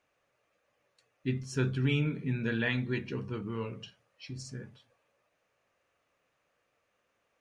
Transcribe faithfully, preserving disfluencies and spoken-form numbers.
"It's a dream in the language of the world," she said.